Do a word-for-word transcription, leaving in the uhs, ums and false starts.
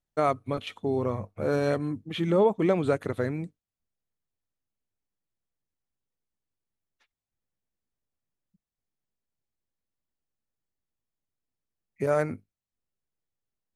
العب ماتش كوره، آم، مش اللي هو كلها مذاكره، فاهمني. يعني